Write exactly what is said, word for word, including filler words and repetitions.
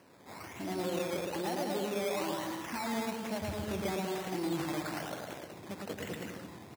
And then there's another video on how many steps to done and then how to carve it. Let's go through.